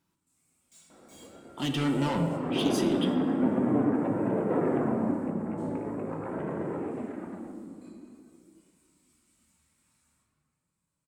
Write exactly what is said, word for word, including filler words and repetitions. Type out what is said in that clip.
I don't know, she said.